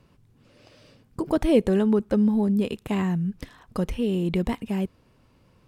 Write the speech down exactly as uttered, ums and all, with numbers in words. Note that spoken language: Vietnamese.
Cũng có thể tớ là một tâm hồn nhạy cảm, có thể đứa bạn gái